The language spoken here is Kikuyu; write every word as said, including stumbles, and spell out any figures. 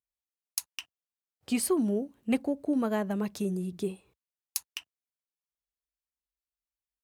Kisumu nĩkuo kumaga thamaki nyingĩ.